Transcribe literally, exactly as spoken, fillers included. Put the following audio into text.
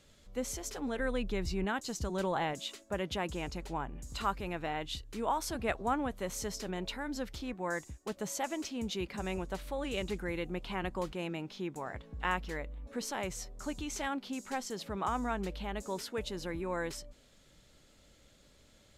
This system literally gives you not just a little edge, but a gigantic one. Talking of edge, you also get one with this system in terms of keyboard, with the seventeen G coming with a fully integrated mechanical gaming keyboard. Accurate, precise, clicky sound key presses from Omron Mechanical Switches are yours.